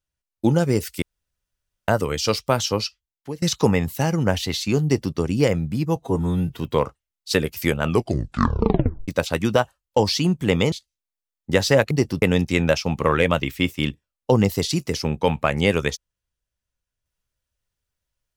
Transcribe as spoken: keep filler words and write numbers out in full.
Una vez que has dado esos pasos, puedes comenzar una sesión de tutoría en vivo con un tutor, seleccionando con qué necesitas ayuda o simplemente, ya sea que tú no entiendas un problema difícil o necesites un compañero de